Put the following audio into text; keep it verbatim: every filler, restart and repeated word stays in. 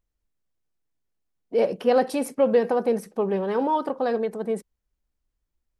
É, que ela tinha esse problema, estava tendo esse problema, né? Uma outra colega minha estava tendo esse